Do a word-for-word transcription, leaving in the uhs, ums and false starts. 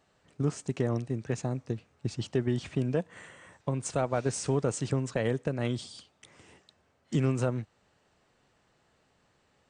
lustige und interessante Geschichte, wie ich finde. Und zwar war das so, dass sich unsere Eltern eigentlich in unserem